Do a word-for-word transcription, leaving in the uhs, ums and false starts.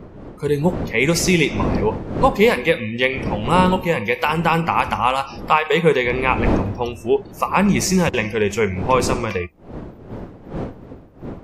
佢哋屋企都撕裂埋喎，屋企人嘅唔認同啦，屋企人嘅單單打打啦，帶俾佢哋嘅壓力同痛苦，反而先係令佢哋最唔開心嘅地方。